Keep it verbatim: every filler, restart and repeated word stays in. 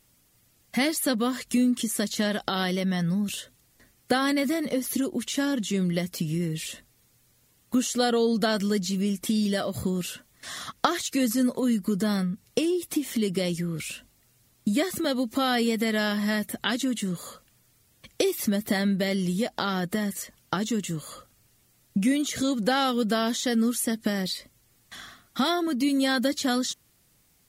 Her sabah gün ki saçar aleme nur, daneden ötürü uçar cümle tüyür. Kuşlar ol dadlı civiltiyle okur, aç gözün uygudan ey tifli gayur. Yatma bu payede rahat acocuk, etme tembelliği adet acocuk. Gün çıkıp dağı daşa nur seper, hamı dünyada çalış.